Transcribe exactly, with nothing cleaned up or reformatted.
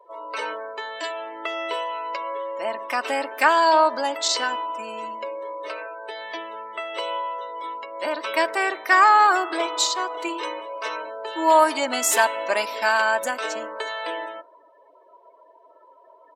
Terka, terka, obleč šaty. Terka, terka, obleč šaty. Pôjdeme sa prechádzať.